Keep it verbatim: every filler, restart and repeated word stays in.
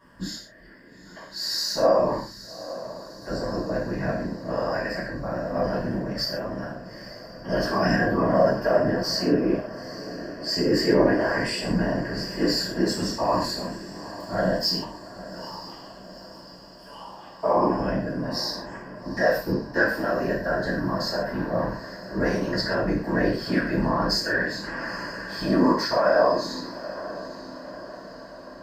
So, doesn't look like we have, well, I guess I can buy that. I'm not going to waste it on that. Let's go ahead and do another dungeon and see the, see this hero in action, man, because this, this was awesome. Alright, let's see. Oh my goodness. Def definitely a dungeon must-have hero. Rating is gonna be great. Here be monsters. Hero trials.